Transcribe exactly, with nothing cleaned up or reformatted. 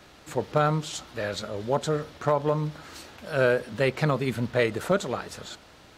For pumps, there's a water problem. Uh, they cannot even pay the fertilizers.